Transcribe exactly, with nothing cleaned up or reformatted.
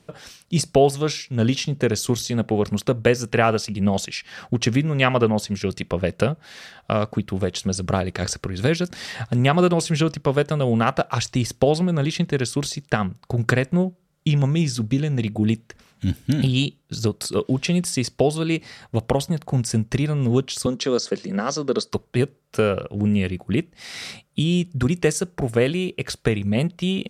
използваш наличните ресурси на повърхността, без да трябва да си ги носиш. Очевидно няма да носим жълти павета, а, които вече сме забравили как се произвеждат. Няма да носим жълти павета на Луната, а ще използваме наличните ресурси там. Конкретно имаме изобилен реголит. Mm-hmm. И за учените са използвали въпросният концентриран лъч слънчева светлина, за да разтопят а, лунния реголит. И дори те са провели експерименти